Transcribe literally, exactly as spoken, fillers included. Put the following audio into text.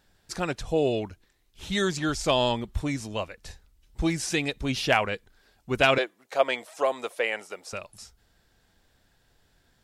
It's kind of told, here's your song, please love it. Please sing it, please shout it, without it coming from the fans themselves.